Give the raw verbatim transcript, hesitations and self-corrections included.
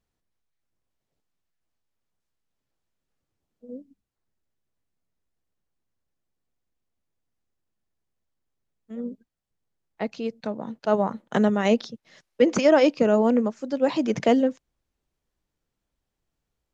مم. اكيد طبعا طبعا انا معاكي. بنتي ايه رأيك يا روان؟ المفروض الواحد يتكلم